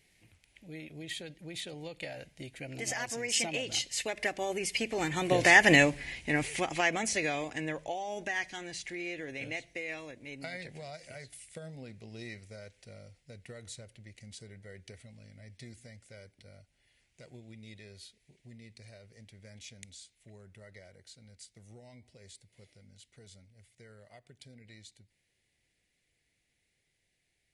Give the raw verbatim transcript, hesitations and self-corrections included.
We we should we should look at decriminalizing. This Operation H swept up all these people on Humboldt yes. Avenue, you know, f- five months ago, and they're all back on the street, or they yes. met bail. It made no I, difference. Well, I, I firmly believe that uh, that drugs have to be considered very differently, and I do think that uh, that what we need is we need to have interventions for drug addicts, and it's the wrong place to put them is prison. If there are opportunities to